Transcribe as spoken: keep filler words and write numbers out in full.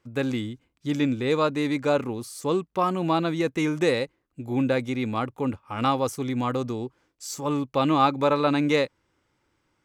ದಲ್ಲಿ ಇಲ್ಲಿನ್ ಲೇವಾದೇವಿಗಾರ್ರು ಸ್ವಲ್ಪನೂ ಮಾನವೀಯತೆ ಇಲ್ದೇ ಗೂಂಡಾಗಿರಿ ಮಾಡ್ಕೊಂಡ್ ಹಣ ವಸೂಲಿ ಮಾಡೋದು ಸ್ವಲ್ಪನೂ ಆಗ್ಬರಲ್ಲ ನಂಗೆ.